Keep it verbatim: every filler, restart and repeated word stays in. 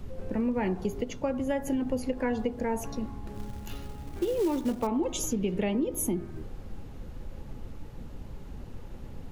Промываем кисточку обязательно после каждой краски. И можно помочь себе границы